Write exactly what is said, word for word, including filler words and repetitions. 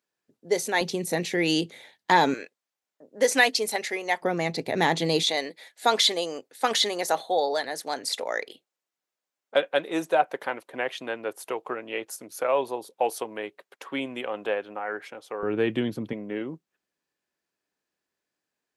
this nineteenth century um, this nineteenth century necromantic imagination functioning functioning as a whole and as one story. And, and is that the kind of connection then that Stoker and Yeats themselves also make between the undead and Irishness, or are they doing something new?